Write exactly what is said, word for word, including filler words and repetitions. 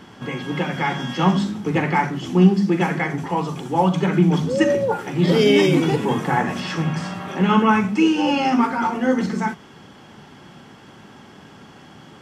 We got a guy who jumps, we got a guy who swings, we got a guy who crawls up the walls. You gotta be more specific. And he's like, looking for a guy that shrinks. And I'm like, damn, I got all nervous because I